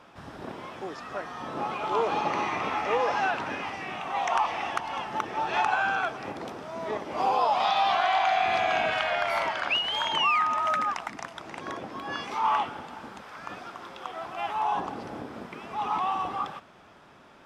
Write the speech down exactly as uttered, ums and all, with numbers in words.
Oh, it's cracked. Oh. Oh.